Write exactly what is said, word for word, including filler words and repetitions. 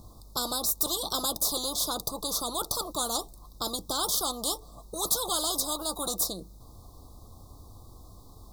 আমার স্ত্রী আমার ছেলের স্বার্থকে সমর্থন করায় আমি তার সঙ্গে উঁচু গলায় ঝগড়া করেছি।